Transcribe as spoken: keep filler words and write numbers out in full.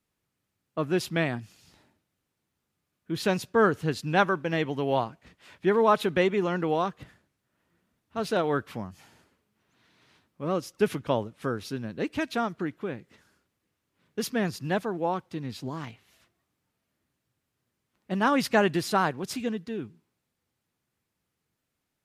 of this man who since birth has never been able to walk. Have you ever watched a baby learn to walk? How's that work for him? Well, it's difficult at first, isn't it? They catch on pretty quick. This man's never walked in his life. And now he's got to decide, what's he going to do?